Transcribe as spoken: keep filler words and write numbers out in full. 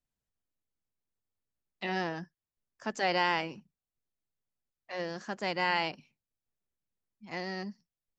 เออเข้าใจได้เออเข้าใจได้เออ